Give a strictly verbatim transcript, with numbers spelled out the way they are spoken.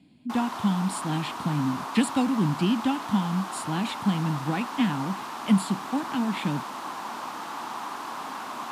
dot com slash Clayman. Just go to Indeed.com slash Clayman right now and support our show.